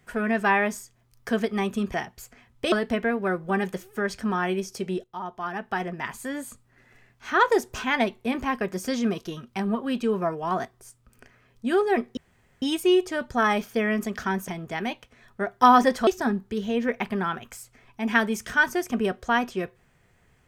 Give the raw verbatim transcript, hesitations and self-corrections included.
coronavirus, COVID nineteen plebs. Toilet paper were one of the first commodities to be all bought up by the masses. How does panic impact our decision-making and what we do with our wallets? You'll learn easy to apply theorems and concepts of the pandemic, where all the based on behavior economics, and how these concepts can be applied to your